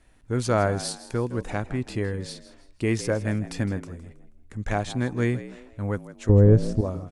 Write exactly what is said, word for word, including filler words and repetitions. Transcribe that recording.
Those eyes, filled with happy tears, gazed at him timidly, compassionately, and with joyous love.